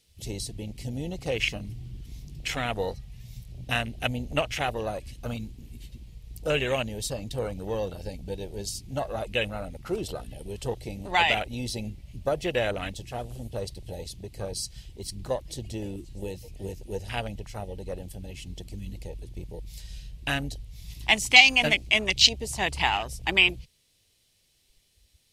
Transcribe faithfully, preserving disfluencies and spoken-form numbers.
have been communication, travel, and I mean not travel like I mean earlier on you were saying touring the world, I think, but it was not like going around on a cruise liner. We're talking right. about using budget airline to travel from place to place because it's got to do with, with, with having to travel to get information, to communicate with people. And and staying in and, the in the cheapest hotels. I mean